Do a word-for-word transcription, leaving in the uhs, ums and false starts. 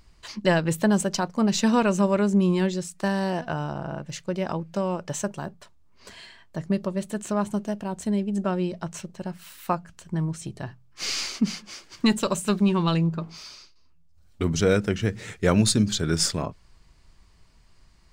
Vy jste na začátku našeho rozhovoru zmínil, že jste uh, ve Škodě Auto deset let. Tak mi povězte, co vás na té práci nejvíc baví a co teda fakt nemusíte. Něco osobního malinko. Dobře, takže já musím předeslat,